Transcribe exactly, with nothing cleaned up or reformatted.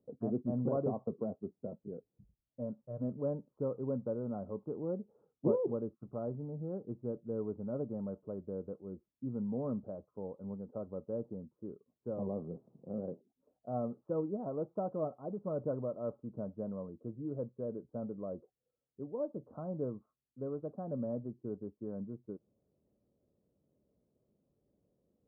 So this and, is and what off the presses stuff here. And and it went so it went better than I hoped it would. But Woo! What is surprising me here is that there was another game I played there that was even more impactful, and we're going to talk about that game too. So I love this. All right. Um, so yeah, let's talk about. I just want to talk about RPGCon generally because you had said it sounded like it was a kind of there was a kind of magic to it this year, and just a